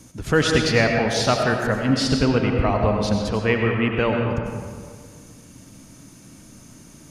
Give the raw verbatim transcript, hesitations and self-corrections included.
The first examples suffered from instability problems until they were rebuilt.